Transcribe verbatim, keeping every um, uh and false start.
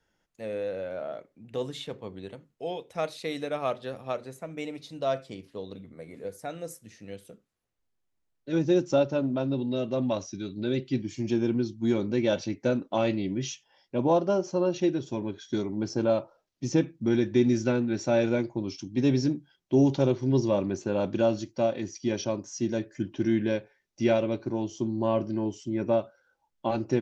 Ee, dalış yapabilirim. O tarz şeylere harca, harcasam benim için daha keyifli olur gibime geliyor. Sen nasıl düşünüyorsun? Evet, evet, zaten ben de bunlardan bahsediyordum. Demek ki düşüncelerimiz bu yönde gerçekten aynıymış. Ya bu arada sana şey de sormak istiyorum. Mesela biz hep böyle denizden vesaireden konuştuk. Bir de bizim doğu tarafımız var mesela. Birazcık daha eski yaşantısıyla, kültürüyle Diyarbakır olsun, Mardin olsun ya da Antep